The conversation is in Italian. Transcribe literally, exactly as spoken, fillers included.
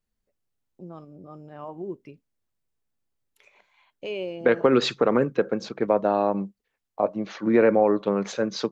non, non ne ho avuti. E... Beh, quello sicuramente penso che vada ad influire molto, nel senso